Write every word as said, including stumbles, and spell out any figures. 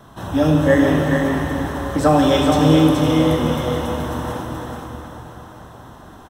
Young Curry, he's only eighteen.